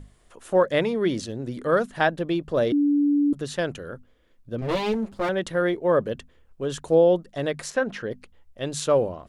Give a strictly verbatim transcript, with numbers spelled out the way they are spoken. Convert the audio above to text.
For any reason, the Earth had to be placed in the center. The main planetary orbit was called an eccentric, and so on.